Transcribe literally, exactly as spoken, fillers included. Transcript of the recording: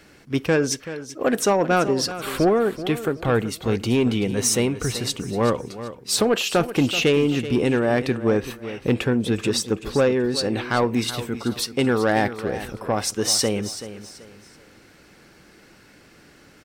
Because what it's all about is four different parties play D and D in the same persistent world. So much stuff can change and be interacted with in terms of just the players and how these different groups interact with across the same